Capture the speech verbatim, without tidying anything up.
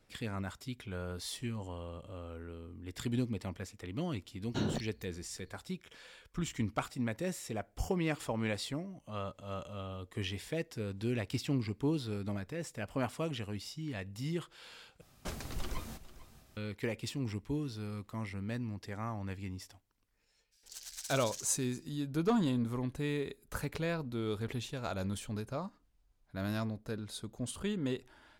écrire un article sur euh, le, les tribunaux que mettaient en place les talibans et qui est donc mon sujet de thèse. Et cet article, plus qu'une partie de ma thèse, c'est la première formulation euh, euh, que j'ai faite de la question que je pose dans ma thèse. C'était la première fois que j'ai réussi à dire euh, que la question que je pose quand je mène mon terrain en Afghanistan. Alors, c'est, y, dedans, il y a une volonté très claire de réfléchir à la notion d'État, à la manière dont elle se construit, mais